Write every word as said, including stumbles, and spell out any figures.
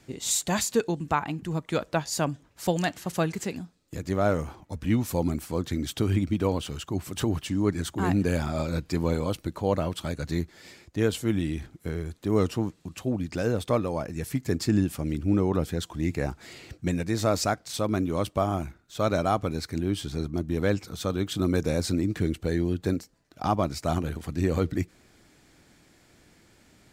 største åbenbaring, du har gjort dig som formand for Folketinget? Ja, det var jo at blive formand for Folketinget. Det stod ikke i mit årsøjsko for toogtyve, at jeg skulle Ej. ind der, og det var jo også med kort aftræk, og det, det er selvfølgelig, øh, det var jo to, utroligt glad og stolt over, at jeg fik den tillid fra mine et hundrede og otteoghalvfjerds kollegaer. Men når det så er sagt, så er man jo også bare, så er der et arbejde, der skal løses, altså man bliver valgt, og så er det jo ikke sådan noget med, at der er sådan en indkøringsperiode. Den arbejde starter jo fra det her øjeblik.